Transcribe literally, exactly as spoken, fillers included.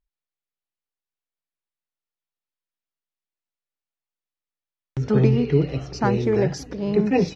Today, Sanchi will explain